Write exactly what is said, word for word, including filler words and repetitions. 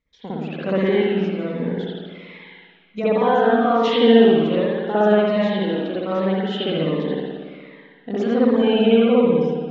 Sonuçta kaderleri biz görmüyoruz. Ya bazen bazı şeyler olacak, bazen güzel şeyler olacak, bazen kötü şeyler olacak. Yani zaten buna ilgili olamayız.